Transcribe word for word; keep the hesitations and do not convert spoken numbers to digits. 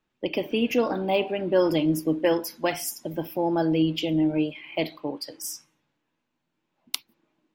The cathedral and neighbouring buildings were built west of the former legionary headquarters.